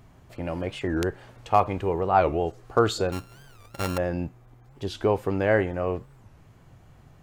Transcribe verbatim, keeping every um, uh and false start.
You know, make sure you're talking to a reliable person, and then just go from there. You know,